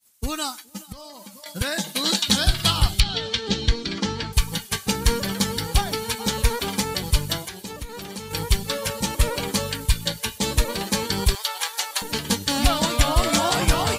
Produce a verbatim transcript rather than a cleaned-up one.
Una, dos, tres, tres, yo, yo, yo, yo.